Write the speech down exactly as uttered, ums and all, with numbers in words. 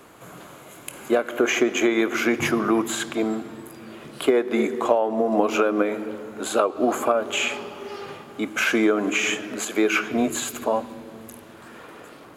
Jak to się dzieje w życiu ludzkim, kiedy i komu możemy zaufać i przyjąć zwierzchnictwo?